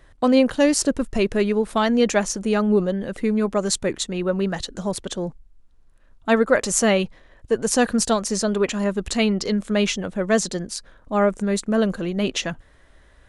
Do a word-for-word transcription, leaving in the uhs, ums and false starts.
On the enclosed slip of paper you will find the address of the young woman of whom your brother spoke to me when we met at the hospital. I regret to say that the circumstances under which I have obtained information of her residence are of the most melancholy nature.